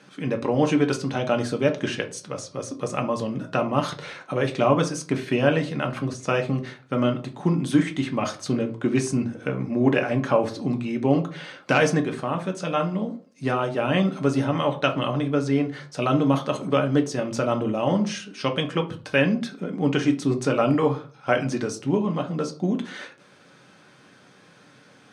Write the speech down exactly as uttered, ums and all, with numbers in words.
In der Branche wird das zum Teil gar nicht so wertgeschätzt, was, was, was Amazon da macht. Aber ich glaube, es ist gefährlich, in Anführungszeichen, wenn man die Kunden süchtig macht zu einer gewissen äh, Mode-Einkaufsumgebung. Da ist eine Gefahr für Zalando. Ja, jein, aber sie haben auch, darf man auch nicht übersehen, Zalando macht auch überall mit. Sie haben Zalando Lounge, Shopping Club Trend. Im Unterschied zu Zalando halten sie das durch und machen das gut.